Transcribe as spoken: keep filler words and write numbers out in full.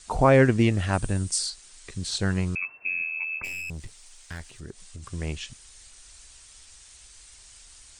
inquired of the inhabitants concerning accurate information.